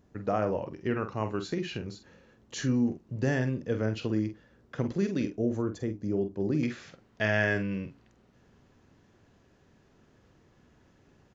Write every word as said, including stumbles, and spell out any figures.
dialogue, inner conversations, to then eventually completely overtake the old belief and